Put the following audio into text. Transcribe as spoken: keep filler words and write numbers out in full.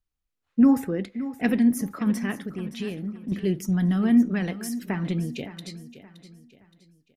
Northward, evidence of contact with the Aegean includes Minoan relics found in Egypt.